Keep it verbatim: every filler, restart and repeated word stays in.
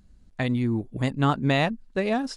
And you went not mad? They asked.